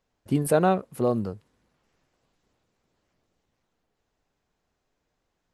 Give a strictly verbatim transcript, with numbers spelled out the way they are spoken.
ثلاثين سنة في لندن.